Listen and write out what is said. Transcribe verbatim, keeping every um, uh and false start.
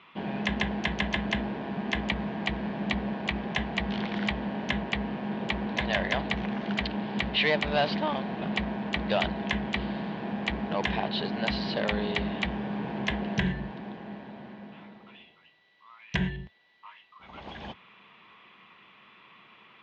There we go. Should we have a vest on? Done. No patches necessary.